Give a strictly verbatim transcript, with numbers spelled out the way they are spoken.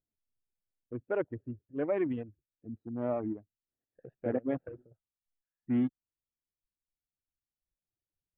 Espero que sí, le va a ir bien en su nueva vida. Pero Esperemos bueno, eso. sí,